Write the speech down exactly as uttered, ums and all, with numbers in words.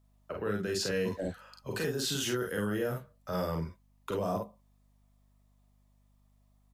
where they say, okay, okay this is your area. Um, go out.